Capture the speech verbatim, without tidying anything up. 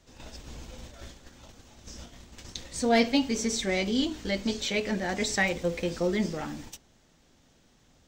So I think this is ready. Let me check on the other side. Okay, golden brown.